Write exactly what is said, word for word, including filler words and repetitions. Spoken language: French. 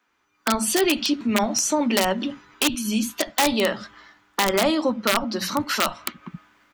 Un seul équipement semblable existe ailleurs, à l'aéroport de Francfort.